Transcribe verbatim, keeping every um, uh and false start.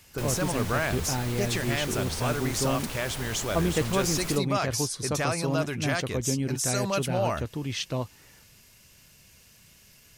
than similar brands. Get your hands on buttery soft cashmere sweaters from just sixty bucks, Italian leather jackets, and so much more.